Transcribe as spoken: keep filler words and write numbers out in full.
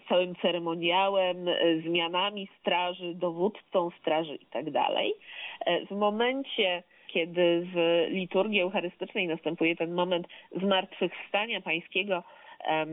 całym ceremoniałem, zmianami straży, dowódcą straży i tak dalej. W momencie, kiedy w liturgii eucharystycznej następuje ten moment zmartwychwstania pańskiego,